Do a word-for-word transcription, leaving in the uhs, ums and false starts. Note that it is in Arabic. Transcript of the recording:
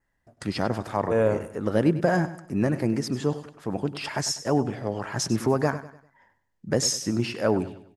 مش عارف اتحرك. آه، الغريب بقى ان انا كان جسمي سخن، فما كنتش حاسس قوي بالحوار، حاسس ان في وجع بس مش قوي.